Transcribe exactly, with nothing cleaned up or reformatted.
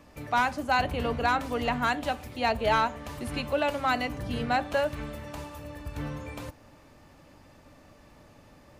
पाँच हजार किलोग्राम गुड़ लहान जब्त किया गया, जिसकी कुल अनुमानित कीमत